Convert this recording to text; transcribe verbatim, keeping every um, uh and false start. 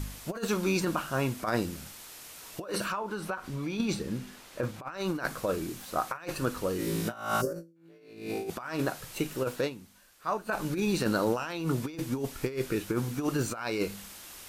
What is the reason behind buying them? What is, how does that reason of buying that clothes, that item of clothes, that buying that particular thing, how does that reason align with your purpose, with your desire?